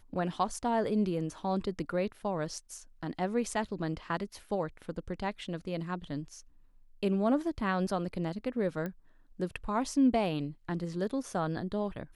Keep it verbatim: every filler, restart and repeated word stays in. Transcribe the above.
when hostile Indians haunted the great forests, and every settlement had its fort for the protection of the inhabitants. In one of the towns on the Connecticut River lived Parson Bain and his little son and daughter.